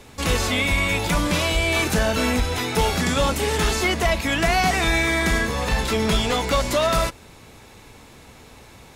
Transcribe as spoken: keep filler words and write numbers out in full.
君のこと